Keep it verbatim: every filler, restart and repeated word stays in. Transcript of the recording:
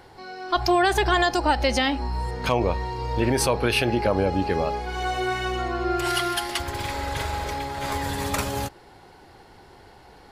आप थोड़ा सा खाना तो खाते जाएं। खाऊंगा, लेकिन इस ऑपरेशन की कामयाबी के बाद।